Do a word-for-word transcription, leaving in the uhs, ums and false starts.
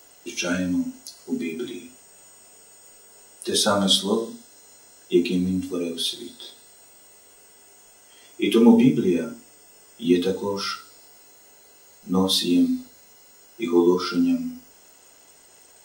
читаємо у Біблії. Те саме слово, яким Він творив світ. І тому Біблія є також носієм і оголошенням